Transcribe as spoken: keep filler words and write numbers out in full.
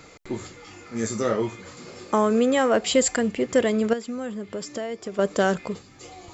Уф. У меня с утра уф. А у меня вообще с компьютера невозможно поставить аватарку.